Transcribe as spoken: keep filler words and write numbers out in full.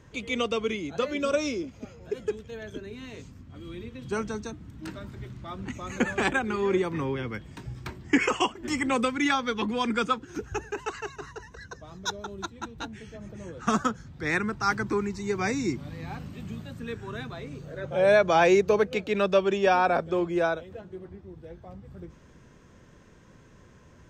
किकिनो दबरी दबी नो रही। अरे जूते वैसे नहीं है अभी वही नहीं थे। चल चल चल पाम पाम अरे नो रही अब नो हो गया भाई किकिनो दबरी यहाँ पे भगवान का सब पैर में ताकत होनी चाहिए भाई। अरे यार जूते स्लिप हो रहे हैं भाई। अरे भाई तो किकिनो दबरी यार हद होगी यार।